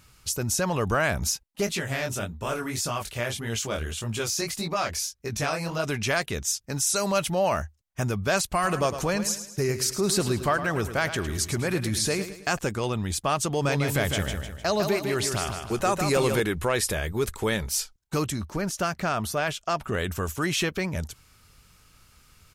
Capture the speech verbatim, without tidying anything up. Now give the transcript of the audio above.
than similar brands. Get your hands on buttery soft cashmere sweaters from just sixty bucks, Italian leather jackets, and so much more. And the best part about Quince, they exclusively partner with factories committed to safe, ethical, and responsible manufacturing. Elevate your style without the elevated price tag with Quince. Go to quince.com slash upgrade for free shipping and